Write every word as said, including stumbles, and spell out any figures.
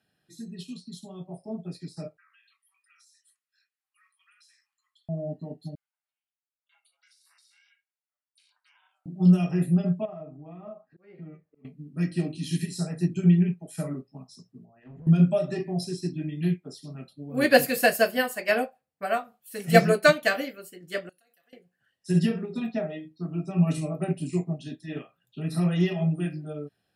C'est des choses qui sont importantes parce que ça permet de replacer. Le problème, c'est que quand on, on n'arrive même pas à voir euh, qu'il qu suffit de s'arrêter deux minutes pour faire le point, simplement. Et on ne peut même pas dépenser ces deux minutes parce qu'on a trop... Oui, parce que ça, ça vient, ça galope. Voilà, c'est le diablotin qui arrive, c'est le diablotin qui arrive. C'est le diablotin qui arrive. Moi, je me rappelle toujours quand j'étais... J'avais travaillé en Nouvelle...